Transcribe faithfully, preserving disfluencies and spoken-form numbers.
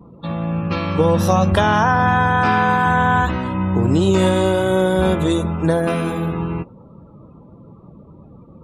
Bokhaka unia bitna